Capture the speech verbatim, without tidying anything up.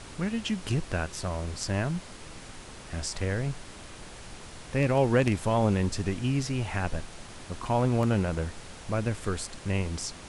"Where did you get that song, Sam?" asked Harry. They had already fallen into the easy habit of calling one another by their first names.